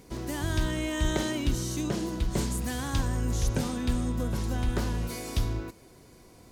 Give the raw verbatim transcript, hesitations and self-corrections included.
Да, я ищу, знаю, что любовь твоя.